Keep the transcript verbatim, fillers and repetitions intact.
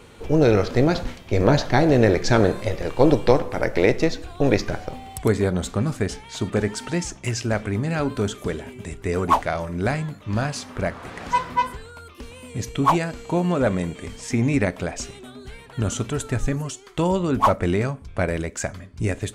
uno de los temas que más caen en el examen el del conductor para que le eches un vistazo. Pues ya nos conoces, SuperExpress es la primera autoescuela de teórica online más prácticas. Estudia cómodamente, sin ir a clase. Nosotros te hacemos todo el papeleo para el examen y haces